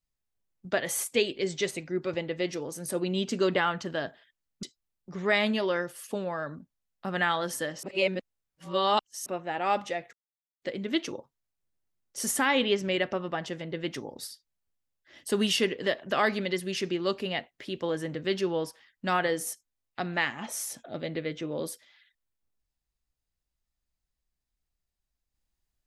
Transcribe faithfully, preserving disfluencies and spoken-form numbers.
but a state is just a group of individuals. And so we need to go down to the granular form of analysis of that object, the individual. Society is made up of a bunch of individuals. So we should, the, the argument is we should be looking at people as individuals, not as a mass of individuals.